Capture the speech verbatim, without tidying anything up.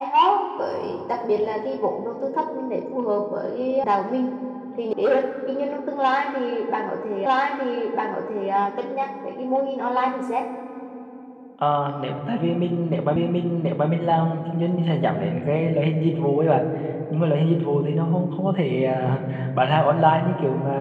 khó, với đặc biệt là cái vốn đầu tư thấp để phù hợp với đào mình. Thì để kinh doanh trong tương lai thì bạn có thể lai thì bạn có thể uh, cân nhắc với cái mô hình online thì xét. À, nếu tại vì mình nếu mà mình nếu mà mình làm kinh doanh thì sẽ giảm đến cái loại hình dịch vụ ấy bạn, nhưng mà loại hình dịch vụ thì nó không không có thể uh, bán hàng online như kiểu mà